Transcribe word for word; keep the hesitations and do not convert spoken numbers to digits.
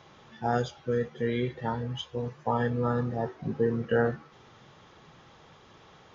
Has played three times for Finland at Winter